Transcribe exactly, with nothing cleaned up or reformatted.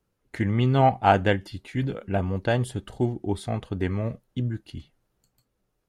Culminant à d'altitude, la montagne se trouve au centre des monts Ibuki.